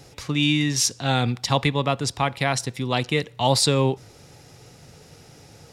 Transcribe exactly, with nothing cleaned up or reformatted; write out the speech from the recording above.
Please um, tell people about this podcast if you like it. Also,